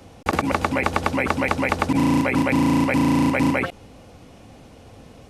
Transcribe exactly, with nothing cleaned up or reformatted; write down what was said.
make make make make make make make make